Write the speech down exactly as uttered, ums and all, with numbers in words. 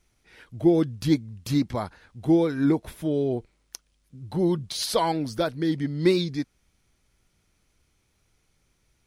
Go dig deeper. Go look for good songs that maybe made it